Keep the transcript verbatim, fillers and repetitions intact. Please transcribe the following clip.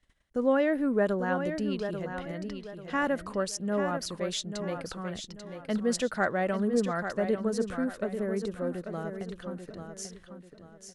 The lawyer who read aloud the deed he had penned had, of course, no observation to make upon it, and Mister Cartwright only remarked that it was a proof of very devoted love and confidence.